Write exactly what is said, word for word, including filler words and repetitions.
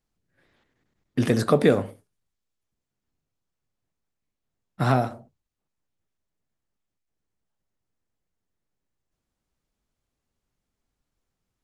¿El telescopio? Ajá.